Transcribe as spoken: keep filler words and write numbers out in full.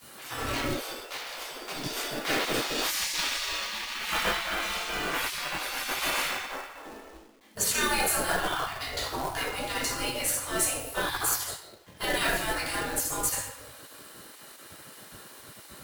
Australians are not home and told their window to leave is closing fast, and no further government sponsor.